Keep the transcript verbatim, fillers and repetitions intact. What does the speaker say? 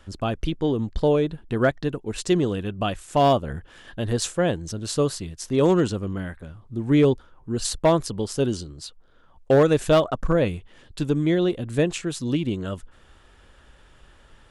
by people employed, directed, or stimulated by Father and his friends and associates, the owners of America, the real responsible citizens, or they fell a prey to the merely adventurous leading of